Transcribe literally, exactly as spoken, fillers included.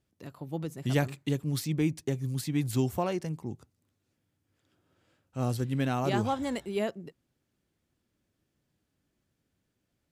jako vůbec nechápem. Jak, jak, musí být, jak musí být zoufalej ten kluk? A zvedni mi náladu. Já hlavně... Ne, ja...